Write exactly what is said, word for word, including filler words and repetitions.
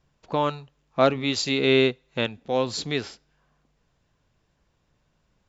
Popcorn, R V C A, and Paul Smith.